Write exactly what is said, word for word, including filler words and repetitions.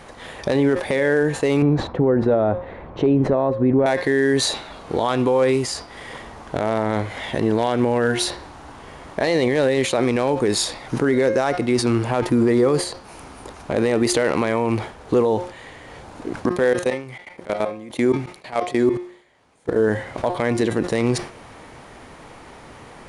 Any repair things towards uh, chainsaws, weed whackers, lawn boys, uh, any lawnmowers, anything really, just let me know, because I'm pretty good at that. I could do some how-to videos. I think I'll be starting my own little repair thing on um, YouTube, how-to, for all kinds of different things.